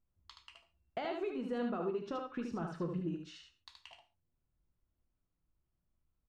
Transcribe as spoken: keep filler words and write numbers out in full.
Every December we dey chop Christmas for village.